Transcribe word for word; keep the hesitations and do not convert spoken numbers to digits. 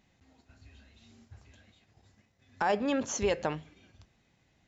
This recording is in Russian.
одним цветом